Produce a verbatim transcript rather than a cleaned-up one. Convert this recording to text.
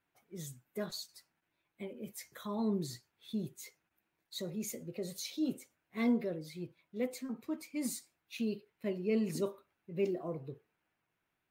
is dust, and it calms heat. So he said, because it's heat, anger is heat, let him put his cheek فَلْيَلْزُقْ بِالْأَرْضِ.